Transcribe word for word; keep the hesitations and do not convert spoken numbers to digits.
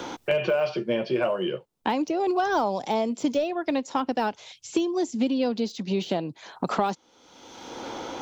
Fantastic, Nancy. How are you? I'm doing well. And today we're going to talk about seamless video distribution across